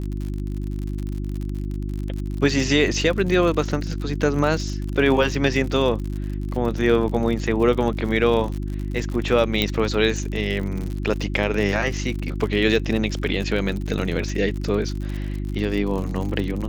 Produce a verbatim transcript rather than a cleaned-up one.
Pues sí, sí, sí he aprendido bastantes cositas más, pero igual sí me siento, como te digo, como inseguro, como que miro, escucho a mis profesores em, platicar de, ay, sí, que- porque ellos ya tienen experiencia, obviamente, en la universidad y todo eso. Y yo digo, no, hombre, yo no